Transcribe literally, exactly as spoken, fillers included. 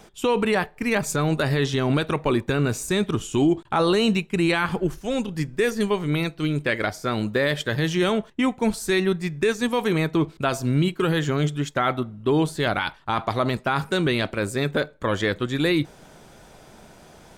sobre a criação da região metropolitana Centro-Sul, além de criar o Fundo de Desenvolvimento e Integração desta região e o Conselho de Desenvolvimento das Micro-Regiões do Estado do Ceará. A parlamentar também apresenta projeto de lei